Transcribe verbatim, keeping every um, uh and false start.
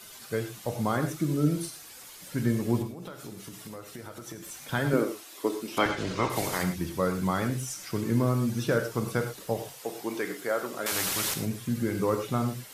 recht auf Mainz gemünzt. Für den Rosenmontagsumzug zum Beispiel hat es jetzt keine kostensteigende Wirkung eigentlich, weil Mainz schon immer ein Sicherheitskonzept auch aufgrund der Gefährdung, einer der größten Umzüge in Deutschland,